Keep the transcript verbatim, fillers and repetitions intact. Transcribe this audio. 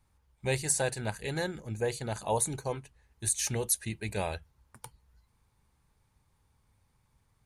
Welche Seite nach innen und welche nach außen kommt, ist schnurzpiepegal.